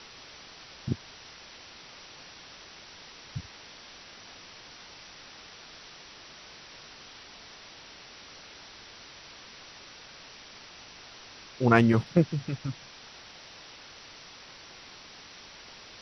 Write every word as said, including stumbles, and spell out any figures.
Un año.